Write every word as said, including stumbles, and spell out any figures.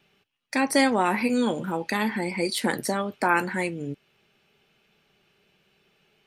家姐話興隆後街係喺長洲，但係唔